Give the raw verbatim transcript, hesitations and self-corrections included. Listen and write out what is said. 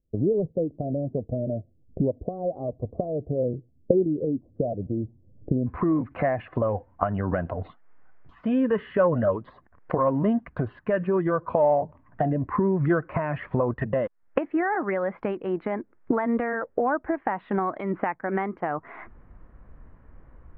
the real estate financial planner, to apply our proprietary eighty-eight strategies to improve cash flow on your rentals. See the show notes for a link to schedule your call and improve your cash flow today. If you're a real estate agent, lender, or professional in Sacramento,